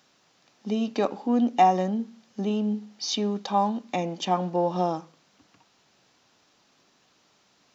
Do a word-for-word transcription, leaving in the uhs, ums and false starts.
Lee Geck Hoon Ellen Lim Siah Tong and Zhang Bohe